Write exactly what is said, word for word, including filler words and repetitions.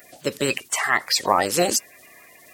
the big tax rises,